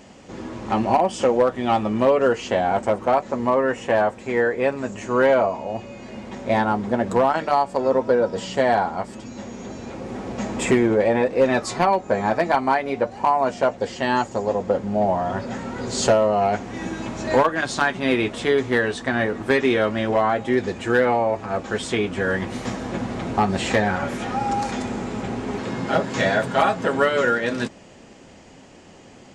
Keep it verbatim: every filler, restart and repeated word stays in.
I'm also working on the motor shaft. I've got the motor shaft here in the drill, and I'm going to grind off a little bit of the shaft to, and, it, and it's helping. I think I might need to polish up the shaft a little bit more. So uh, Organist nineteen eighty-two here is going to video me while I do the drill uh, procedure on the shaft. Okay, I've got the rotor in the